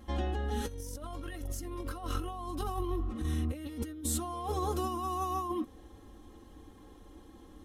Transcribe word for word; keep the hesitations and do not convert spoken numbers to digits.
Sabrettim, kahroldum, eridim, soğudum.